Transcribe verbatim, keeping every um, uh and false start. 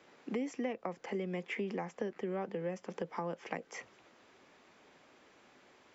This lack of telemetry lasted throughout the rest of the powered flight.